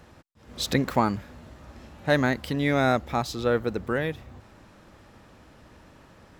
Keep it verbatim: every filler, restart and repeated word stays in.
Stink one. Hey mate, can you uh, pass us over the bread?